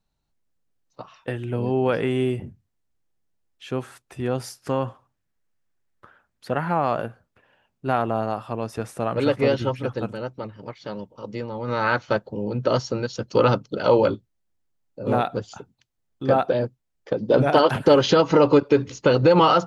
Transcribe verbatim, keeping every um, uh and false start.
صح، اللي قول هو يلا. ايه؟ شفت يا اسطى؟ بصراحة لا لا لا، خلاص يا اسطى، لا مش بقول لك هختار ايه، دي، مش شفرة هختار دي. البنات ما نحورش على بعضينا، وانا عارفك وانت اصلا نفسك تقولها في الاول. تمام لا بس. لا كذاب. كذاب، انت لا. اكتر شفرة كنت بتستخدمها